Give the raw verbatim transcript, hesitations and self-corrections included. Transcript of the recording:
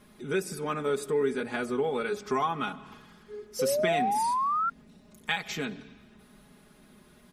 This is one of those stories that has it all. It has drama, suspense, action,